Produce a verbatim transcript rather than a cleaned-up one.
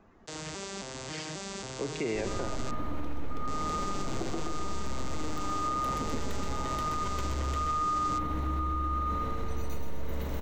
Окей, это.